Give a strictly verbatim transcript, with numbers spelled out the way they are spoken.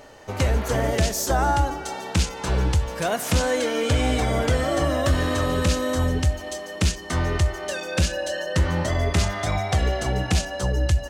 ¿Qué interesa? Kafayı